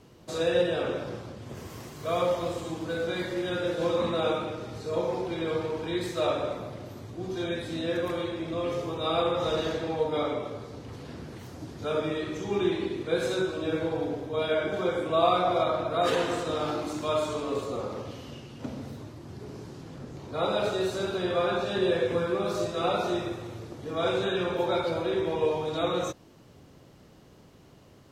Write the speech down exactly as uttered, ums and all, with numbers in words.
Senja, kao što su pre dve hiljade godina se okupili oko Hrista, učenici njegovi i mnoštvo naroda njegovoga, da bi čuli besedu njegovu, koja je uvek blaga, radosna i spasonosna. Današnje sveto evanđelje koje nosi naziv Evanđelje o bogatom ribolovu i nalazi